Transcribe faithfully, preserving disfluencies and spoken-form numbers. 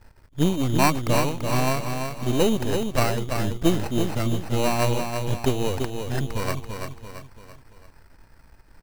He and Moscow are related by enthusiasm for our adored emperor.